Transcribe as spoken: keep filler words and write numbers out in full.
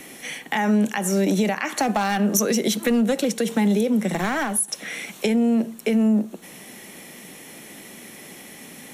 Ähm, also jede Achterbahn. So, ich, ich bin wirklich durch mein Leben gerast in... in